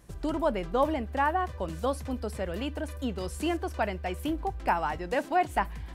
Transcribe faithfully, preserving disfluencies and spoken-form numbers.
Turbo de doble entrada con dos punto cero litros y doscientos cuarenta y cinco caballos de fuerza.